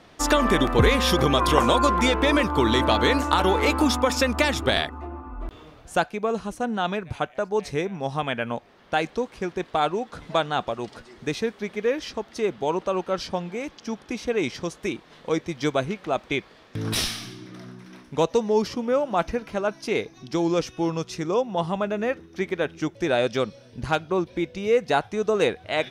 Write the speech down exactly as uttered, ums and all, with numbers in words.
ডিসকাউন্টের উপরে শুধুমাত্র নগদ দিয়ে পেমেন্ট করলেই পাবেন আরো একুশ পার্সেন্ট ক্যাশব্যাক। সাকিব আল হাসান নামের ভাট্টা বোঝে মহামেডানো, তাই তো খেলতে পারুক বা না পারুক, দেশের ক্রিকেটের সবচেয়ে বড় তারকার সঙ্গে চুক্তি সেরেই স্বস্তি ঐতিহ্যবাহী ক্লাবটির। গত মৌসুমেও মাঠের খেলার চেয়ে জৌলসপূর্ণ ছিল মোহামেডানের ক্রিকেটার চুক্তির আয়োজন। ঢাকঢোল পিটিয়ে জাতীয় দলের এক